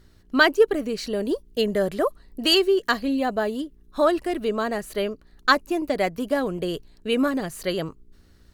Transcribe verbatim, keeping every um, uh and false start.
మధ్యప్రదేశ్లోని ఇండోర్లో దేవీ అహిల్యాబాయి హోల్కర్ విమానాశ్రయం అత్యంత రద్దీగా ఉండే విమానాశ్రయం.